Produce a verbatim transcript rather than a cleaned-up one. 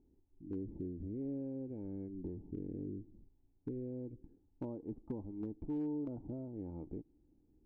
this is here and this is here, और इसको हमने थोड़ा सा यहाँ पे